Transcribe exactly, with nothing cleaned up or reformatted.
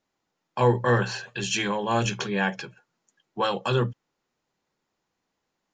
Our Earth is geologically active, while other